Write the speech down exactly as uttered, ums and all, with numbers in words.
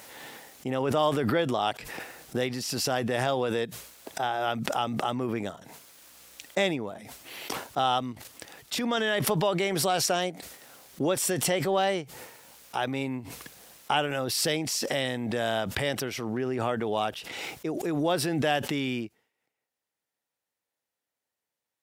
You know, with all the gridlock, they just decide to hell with it. Uh, I'm, I'm, I'm moving on. Anyway, um, two Monday Night Football games last night. What's the takeaway? I mean, I don't know. Saints and uh, Panthers were really hard to watch. It, it wasn't that the